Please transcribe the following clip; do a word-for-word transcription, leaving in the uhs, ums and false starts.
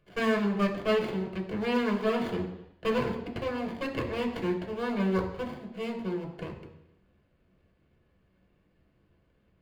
found motivation is the realization that it is becoming second nature to wonder what Christian people would think.